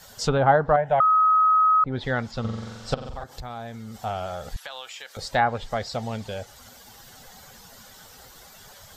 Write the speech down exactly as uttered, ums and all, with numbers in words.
So they hired Brian Doc. He was here on some some part-time uh, fellowship established by someone to